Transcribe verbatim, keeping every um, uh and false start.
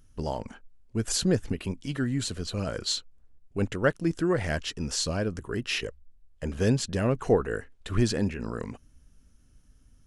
Long, with Smith making eager use of his eyes, went directly through a hatch in the side of the great ship, and thence down a corridor to his engine room.